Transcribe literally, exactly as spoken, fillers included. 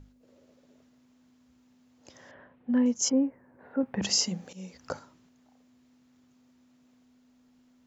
найти суперсемейка